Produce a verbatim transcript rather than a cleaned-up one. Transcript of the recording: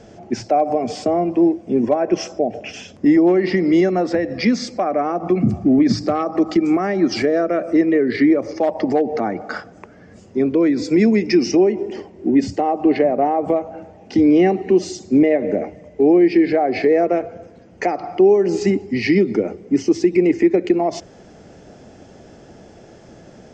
está avançando em vários pontos. E hoje Minas é disparado o estado que mais gera energia fotovoltaica. Em dois mil e dezoito, o estado gerava quinhentos mega. Hoje já gera quatorze giga. Isso significa que nós